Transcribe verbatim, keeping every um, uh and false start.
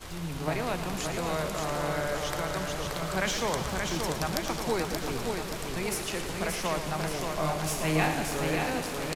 Не говорила о том, что, э, что о том, что хорошо, хорошо одному какое-то, но если человеку хорошо одному э, постоянно, постоянно